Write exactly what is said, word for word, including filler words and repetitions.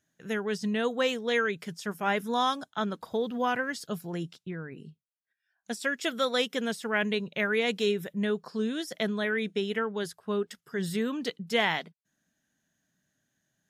There was no way Larry could survive long on the cold waters of Lake Erie. A search of the lake and the surrounding area gave no clues, and Larry Bader was, quote, presumed dead.